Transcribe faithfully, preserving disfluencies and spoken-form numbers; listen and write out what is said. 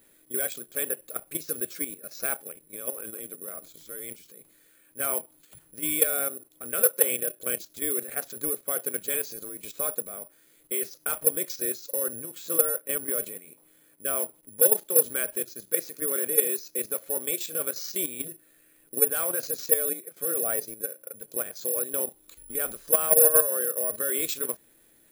You actually plant a, a piece of the tree, a sapling, you know, in, in the ground. So it's very interesting. Now, the um, another thing that plants do, it has to do with parthenogenesis that we just talked about, is apomixis or nuclear embryogeny. Now, both those methods is basically what it is, is the formation of a seed without necessarily fertilizing the, the plant. So, you know, you have the flower or, or a variation of a